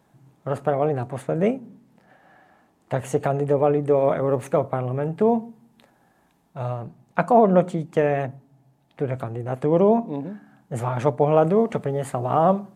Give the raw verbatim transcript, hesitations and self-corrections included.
rozprávali naposledy, tak ste kandidovali do Európskeho parlamentu. Ako hodnotíte túto kandidatúru mm-hmm. z vášho pohľadu, čo priniesla vám